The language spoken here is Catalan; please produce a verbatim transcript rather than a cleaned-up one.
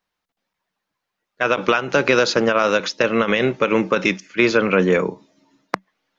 Cada planta queda assenyalada externament per un petit fris en relleu.